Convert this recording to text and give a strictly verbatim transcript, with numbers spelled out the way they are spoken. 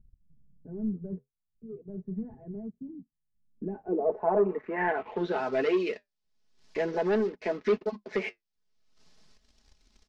تمام. بس بس فيها اماكن لا الاسعار اللي فيها خزعبليه. كان زمان كان في في